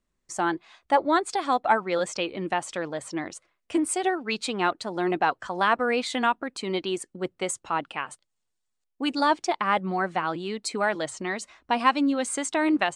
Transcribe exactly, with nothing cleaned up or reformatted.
on that wants to help our real estate investor listeners. Consider reaching out to learn about collaboration opportunities with this podcast. We'd love to add more value to our listeners by having you assist our investors